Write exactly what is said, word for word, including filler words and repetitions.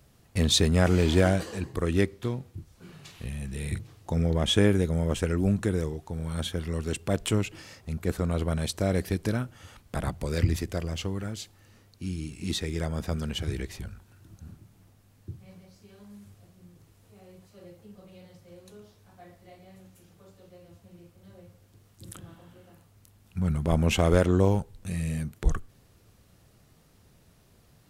enseñarles ya el proyecto eh, de cómo va a ser, de cómo va a ser el búnker, de cómo van a ser los despachos, en qué zonas van a estar, etcétera, para poder licitar las obras y, y seguir avanzando en esa dirección. La inversión que ha dicho de cinco millones de euros aparecerá ya en los presupuestos de dos mil diecinueve de forma completa. Bueno, vamos a verlo eh, por